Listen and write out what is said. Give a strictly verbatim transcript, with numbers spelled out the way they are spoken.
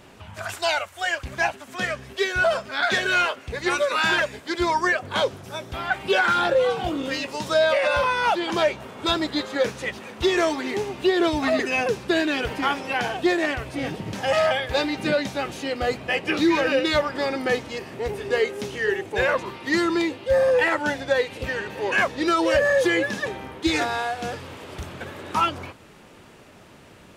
That's not a flip, that's the flip. Get up, get up. If you're gonna flip, you do a real out. Got it. People's elbow. Teammate, let me get you at attention. Get over here, get over I'm here. Done. Stand at attention. Get at attention. Let me tell you something, shit, mate. They do you good. Are never gonna make it in today's security force. Never. You hear me? Yeah. Ever in today's security force. Never. You know what, Chief? Get it. Uh, I'm